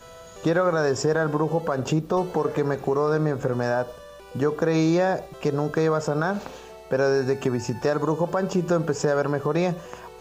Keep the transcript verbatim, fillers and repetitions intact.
Quiero agradecer al brujo Panchito porque me curó de mi enfermedad. Yo creía que nunca iba a sanar, pero desde que visité al brujo Panchito empecé a ver mejoría.